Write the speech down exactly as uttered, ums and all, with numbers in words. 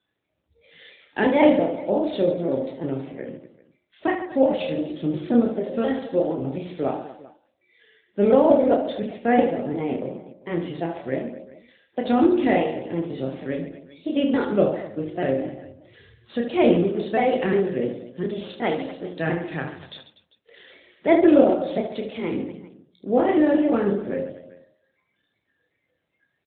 And Abel also brought an offering, fat portions from some of the firstborn of his flock. The Lord looked with favour on Abel and his offering, but on Cain and his offering he did not look with favour. So Cain was very angry, and his face was downcast. Then the Lord said to Cain, "Why are you angry?